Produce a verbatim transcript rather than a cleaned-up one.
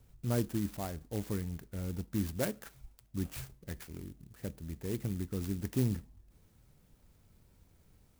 knight to e five, offering uh, the piece back, which actually had to be taken, because if the king